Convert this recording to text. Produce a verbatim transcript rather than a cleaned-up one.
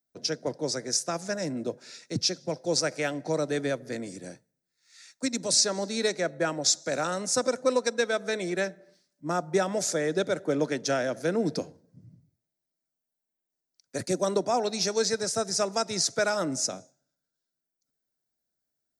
c'è qualcosa che sta avvenendo e c'è qualcosa che ancora deve avvenire. Quindi possiamo dire che abbiamo speranza per quello che deve avvenire, ma abbiamo fede per quello che già è avvenuto. Perché quando Paolo dice voi siete stati salvati in speranza,